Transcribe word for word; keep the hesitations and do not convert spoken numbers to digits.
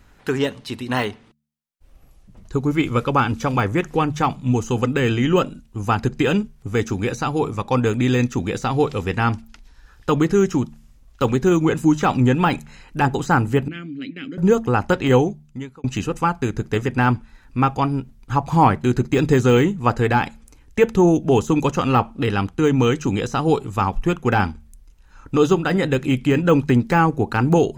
thực hiện chỉ thị này. Thưa quý vị và các bạn, trong bài viết quan trọng một số vấn đề lý luận và thực tiễn về chủ nghĩa xã hội và con đường đi lên chủ nghĩa xã hội ở Việt Nam, Tổng Bí thư chủ Tổng Bí thư Nguyễn Phú Trọng nhấn mạnh Đảng Cộng sản Việt Nam lãnh đạo đất nước là tất yếu, nhưng không chỉ xuất phát từ thực tế Việt Nam mà còn học hỏi từ thực tiễn thế giới và thời đại, tiếp thu bổ sung có chọn lọc để làm tươi mới chủ nghĩa xã hội và học thuyết của Đảng. Nội dung đã nhận được ý kiến đồng tình cao của cán bộ,